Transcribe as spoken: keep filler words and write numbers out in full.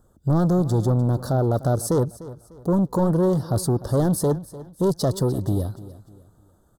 ᱱᱚᱣᱟ ᱫᱚ ᱡᱚᱡᱚᱢ ᱱᱟᱠᱷᱟ ᱞᱟᱛᱟᱨ ᱥᱮᱫ ᱯᱩᱱ ᱠᱚᱬ ᱨᱮ ᱦᱟᱹᱥᱩ ᱛᱷᱟᱹᱭᱟᱱ ᱥᱮᱫ ᱮ ᱪᱟᱪᱳ ᱤᱫᱤᱭᱟ।